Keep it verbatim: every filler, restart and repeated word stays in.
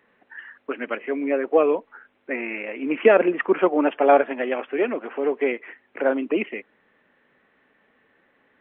pues me pareció muy adecuado eh, iniciar el discurso con unas palabras en gallego asturiano, que fue lo que realmente hice.